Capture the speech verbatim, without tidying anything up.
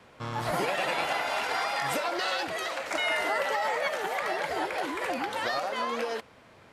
残念。残念。